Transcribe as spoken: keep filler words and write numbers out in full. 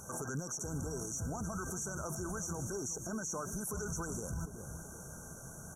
For the next ten days, one hundred percent of the original base M S R P for their trade-in.